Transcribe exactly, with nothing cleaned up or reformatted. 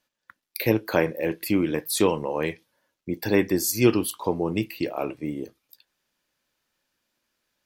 Kelkajn el tiuj lecionoj mi tre dezirus komuniki al vi.